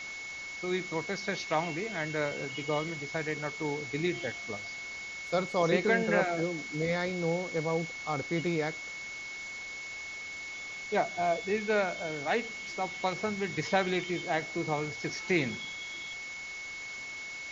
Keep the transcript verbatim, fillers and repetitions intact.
So we protested strongly, and uh, the government decided not to delete that clause. Sir, sorry Second, to interrupt uh, you. May I know about R P T Act? Yeah, uh, this is the uh, Rights of Persons with Disabilities Act two thousand sixteen.